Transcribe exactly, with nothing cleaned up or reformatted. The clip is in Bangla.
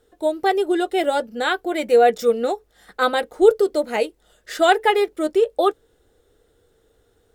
কোম্পানিগুলোকে রদ না করে দেওয়ার জন্য আমার খুড়তুতো ভাই সরকারের প্রতি ওর